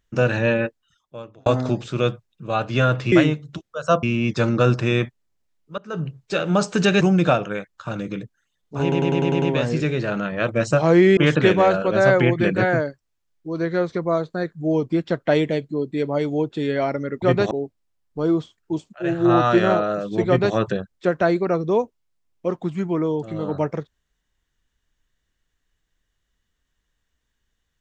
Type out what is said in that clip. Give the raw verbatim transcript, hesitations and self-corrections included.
अंदर है और बहुत हाँ खूबसूरत वादियां थी भाई। एक तो ऐसा भी जंगल थे, मतलब ज, मस्त जगह रूम निकाल रहे हैं खाने के लिए। भाई ओ वैसी भाई, जगह जाना है यार, वैसा भाई पेट उसके ले ले पास यार, पता वैसा है वो पेट ले देखा ले फिर। है, वो देखा है उसके पास ना एक वो होती है चटाई टाइप की होती है भाई, वो चाहिए यार मेरे को, क्या भी होता है बहुत। वो भाई उस उस अरे वो होती हाँ है ना, यार, उससे वो क्या भी होता है, बहुत है। चटाई को रख दो और कुछ भी बोलो कि मेरे को हाँ। बटर